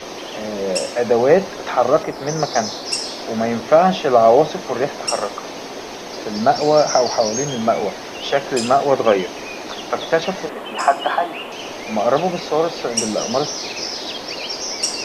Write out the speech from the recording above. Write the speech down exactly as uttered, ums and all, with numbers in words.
ادوات اتحركت من مكانها وما ينفعش العواصف والرياح تحركها في المأوى او حوالين المأوى، شكل المأوى اتغير. فاكتشفوا ان في حد حي، لما قربوا بالصور بالاقمار